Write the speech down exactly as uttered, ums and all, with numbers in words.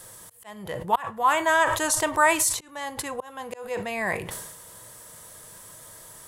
offended. Why, why not just embrace two men, two women, go get married?